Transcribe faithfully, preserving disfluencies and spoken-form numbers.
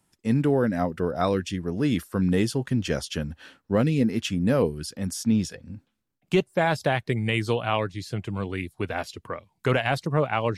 indoor and outdoor allergy relief from nasal congestion, runny and itchy nose, and sneezing. Get fast-acting nasal allergy symptom relief with Astepro. Go to astepro allergy